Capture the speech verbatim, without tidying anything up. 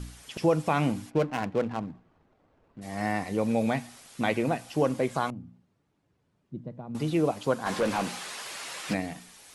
ชวนฟังชวนอ่านชวนทำนะโยมงงไหมหมายถึงว่าชวนไปฟังกิจกรรมที่ชื่อว่าชวนอ่านชวนทำนะ